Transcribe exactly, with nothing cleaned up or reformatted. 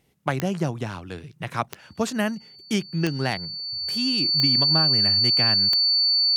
ไปได้ยาวๆเลยนะครับเพราะฉะนั้นอีกหนึ่งแหล่งที่ดีมากๆเลยนะในการ